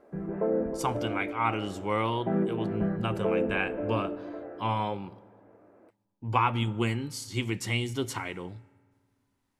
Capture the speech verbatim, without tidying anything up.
something like out of this world. It was nothing like that. But um, Bobby wins. He retains the title.